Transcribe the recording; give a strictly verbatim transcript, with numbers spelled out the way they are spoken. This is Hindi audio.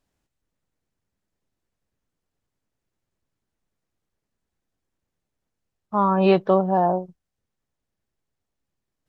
हाँ ये तो है।